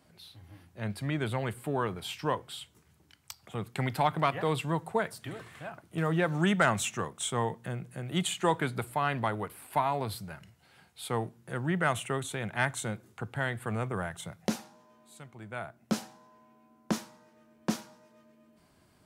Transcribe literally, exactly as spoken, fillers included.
Mm-hmm. And to me, there's only four of the strokes. So can we talk about yeah. those real quick? Let's do it, yeah. You know, you have rebound strokes, so, and, and each stroke is defined by what follows them. So a rebound stroke, say an accent preparing for another accent. Simply that.